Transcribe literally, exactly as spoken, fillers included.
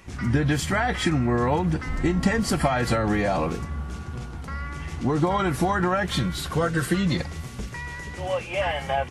The distraction world intensifies our reality. We're going in four directions, quadrophenia. Well, yeah, and that's